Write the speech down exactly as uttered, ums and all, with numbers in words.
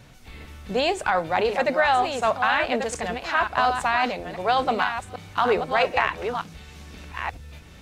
These are ready for the grill, so I am just going to pop outside and grill them up. I'll be right back.